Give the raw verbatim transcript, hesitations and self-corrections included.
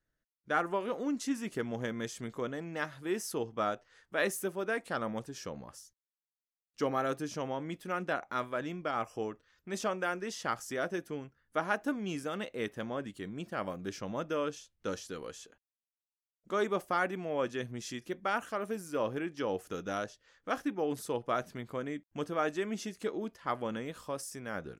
در واقع اون چیزی که مهمش میکنه نحوه صحبت و استفاده از کلمات شماست. جملات شما میتونن در اولین برخورد نشان دهنده شخصیتتون و حتی میزان اعتمادی که میتوان به شما داشت داشته باشه. گاهی با فردی مواجه میشید که برخلاف ظاهر جا افتاده‌اش وقتی با اون صحبت میکنید متوجه میشید که او توانایی خاصی نداره.